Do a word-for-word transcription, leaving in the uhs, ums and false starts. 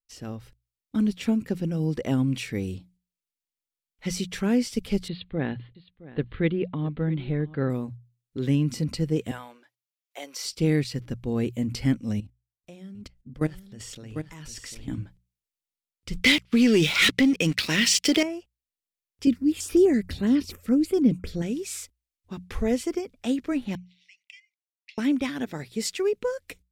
himself on the trunk of an old elm tree. As he tries to catch his breath, the pretty auburn-haired girl leans into the elm and stares at the boy intently and breathlessly asks him, "Did that really happen in class today? Did we see our class frozen in place while President Abraham Lincoln climbed out of our history book?"